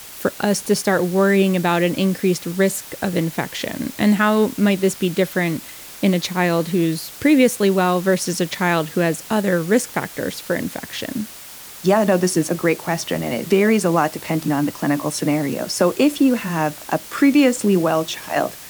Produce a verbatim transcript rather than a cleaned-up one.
for us to start worrying about an increased risk of infection? And how might this be different in a child who's previously well versus a child who has other risk factors for infection? Yeah, no, this is a great question, and it varies a lot depending on the clinical scenario. So if you have a previously well child